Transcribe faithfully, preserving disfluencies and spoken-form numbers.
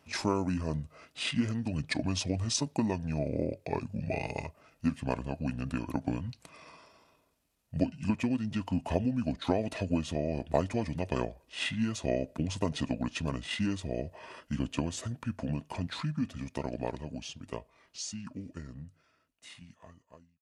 트레리한 시의 행동에 좀에 서운했었걸랑요. 아이고 마 이렇게 말을 하고 있는데요, 여러분. 뭐 이것저것 이제 그 가뭄이고 드라우트하고 해서 많이 도와줬나봐요. 시에서 봉사단체도 그렇지만 시에서 이것저것 생필품을 컨트리뷰트 해줬다라고 말을 하고 있습니다. C O N T R I